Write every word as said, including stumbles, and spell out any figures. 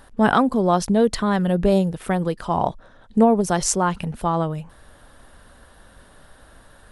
My uncle lost no time in obeying the friendly call, nor was I slack in following.